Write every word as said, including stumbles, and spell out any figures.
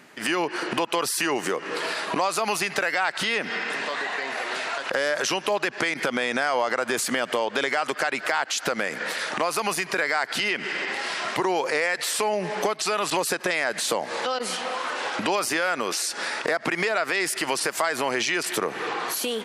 Viu, doutor Silvio? Nós vamos entregar aqui, é, junto ao DEPEN também, né? O agradecimento ao delegado Caricati também. Nós vamos entregar aqui pro Edson. Quantos anos você tem, Edson? Doze. Doze anos? É a primeira vez que você faz um registro? Sim.